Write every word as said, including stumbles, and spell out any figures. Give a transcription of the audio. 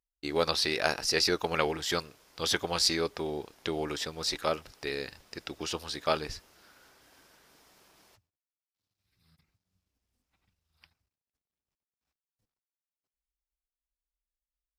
Y bueno, sí, así ha sido como la evolución. No sé cómo ha sido tu, tu evolución musical, de, de tus gustos musicales.